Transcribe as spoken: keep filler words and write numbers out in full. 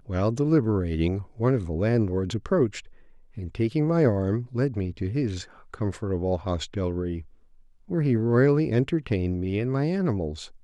While deliberating, one of the landlords approached, and taking my arm, led me to his comfortable hostelry, where he royally entertained me and my animals.